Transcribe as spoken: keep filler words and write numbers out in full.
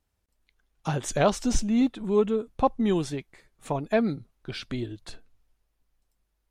Als erstes Lied wurde "Pop Music" von M gespielt.